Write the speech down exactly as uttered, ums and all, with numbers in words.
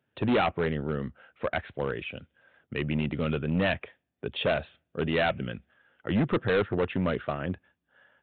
to the operating room for exploration. Maybe you need to go into the neck, the chest, or the abdomen. Are you prepared for what you might find?